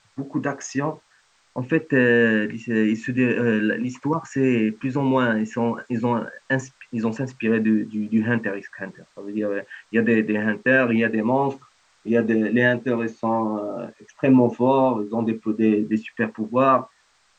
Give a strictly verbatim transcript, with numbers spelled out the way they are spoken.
beaucoup d'action. En fait, euh, il se dé- euh, l'histoire, c'est plus ou moins, ils sont, ils ont, insp- ils ont s'inspiré du, du, du Hunter x Hunter. Ça veut dire, euh, il y a des, des Hunters, il y a des monstres, il y a des, les Hunters, ils sont euh, extrêmement forts, ils ont des, po- des, des super pouvoirs.